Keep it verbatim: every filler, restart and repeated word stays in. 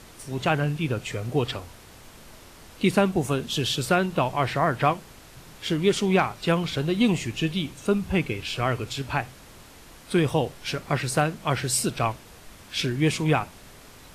服迦南地的全过程。第三部分是十三到二十二章，是约书亚将神的应许之地分配给十二个支派。最后是二十三、二十四章，是约书亚